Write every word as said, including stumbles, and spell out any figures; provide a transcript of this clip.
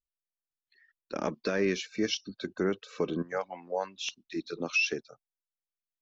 De abdij is fierstente grut foar de njoggen muonnen dy't der noch sitte.